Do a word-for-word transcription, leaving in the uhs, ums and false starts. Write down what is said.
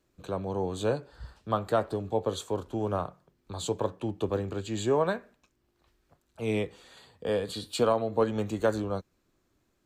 clamorose, mancate un po' per sfortuna, ma soprattutto per imprecisione, e eh, ci, ci eravamo un po' dimenticati di una